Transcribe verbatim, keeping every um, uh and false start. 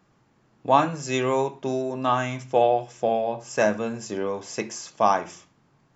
one zero two nine four four seven zero six five